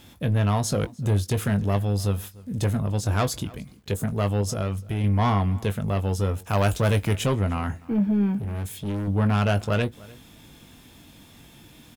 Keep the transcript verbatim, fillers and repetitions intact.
And then also there's different levels of different levels of housekeeping, different levels of being mom, different levels of how athletic your children are. Mm-hmm. You know, if you were not athletic,